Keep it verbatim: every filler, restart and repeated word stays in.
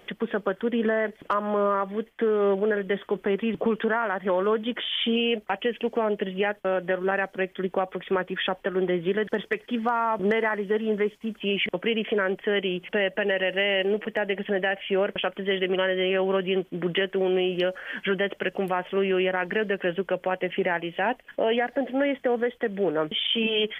început săpăturile, am avut unele descoperiri cultural, arheologic și acest lucru a întârziat derularea proiectului cu aproximativ șapte luni de zile. Perspectiva nerealizării investiției și opririi finanțării pe P N R R nu putea decât să ne dea fior. șaptezeci de milioane de euro din bugetul unui județ precum Vaslui era greu de crezut că poate fi realizat, iar pentru noi este o veste bună. Și